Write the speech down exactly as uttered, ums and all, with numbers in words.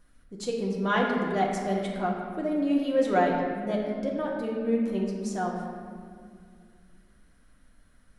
The chickens minded the black Spanish cock, for they knew he was right, and that he did not do rude things himself.